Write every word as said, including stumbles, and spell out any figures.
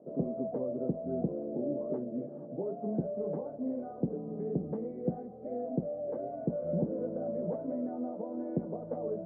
Только подраспет, уходи. Больше мне скрывать не надо, теперь ди ай си. Музыка, добивай меня на волне бокалы.